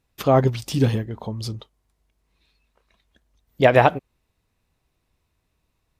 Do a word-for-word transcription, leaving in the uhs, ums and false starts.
Frage, wie die dahergekommen sind. Ja, wir hatten